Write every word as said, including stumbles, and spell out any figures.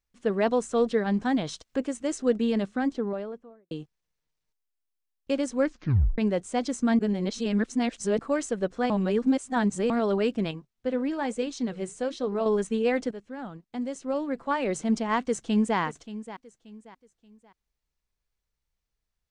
the rebel soldier unpunished, because this would be an affront to royal authority. It is worth considering that Segismund initiated the course of the play the moral awakening, but a realization of his social role as the heir to the throne, and this role requires him to act as king's act.